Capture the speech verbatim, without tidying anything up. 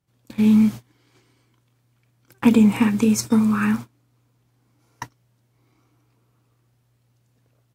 And I didn't have these for a while.